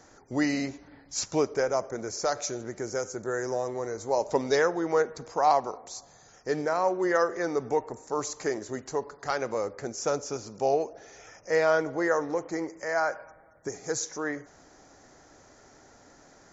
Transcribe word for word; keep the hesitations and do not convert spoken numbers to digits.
We split that up into sections because that's a very long one as well. From there, we went to Proverbs. And now we are in the book of First Kings. We took kind of a consensus vote, and we are looking at the history